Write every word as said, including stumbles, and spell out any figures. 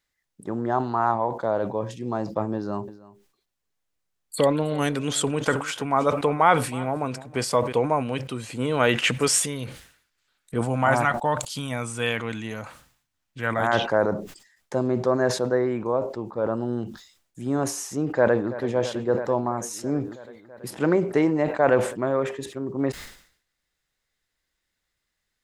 Eu me amarro, ó, cara. Gosto demais de parmesão. Só não, ainda não sou muito acostumado a tomar vinho, ó, mano, que o pessoal toma muito vinho, aí tipo assim, eu vou mais na Ah, coquinha zero ali, ó, ah, geladinho. cara. Também tô nessa daí igual a tu, cara. Não vinho assim, cara. O que eu já cheguei a tomar assim. Experimentei, né, cara? Mas eu acho que eu experimentei,